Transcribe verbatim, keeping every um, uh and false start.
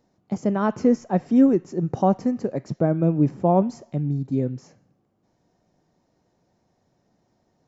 As an artist I feel it's important to experiment with forms and mediums